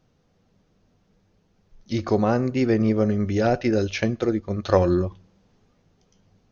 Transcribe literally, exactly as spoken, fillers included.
I comandi venivano inviati dal centro di controllo.